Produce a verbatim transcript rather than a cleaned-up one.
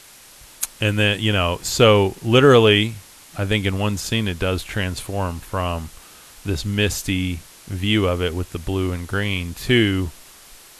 and then, you know, so literally, I think in one scene it does transform from this misty view of it with the blue and green to